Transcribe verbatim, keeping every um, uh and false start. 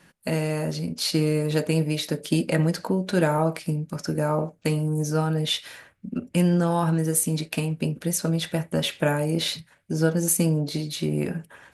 É, a gente já tem visto aqui, é muito cultural aqui em Portugal, tem zonas enormes assim de camping, principalmente perto das praias, zonas assim de, de